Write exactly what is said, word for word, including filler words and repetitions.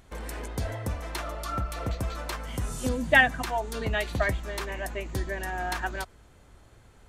You know, we've got a couple of really nice freshmen that I think are going to have an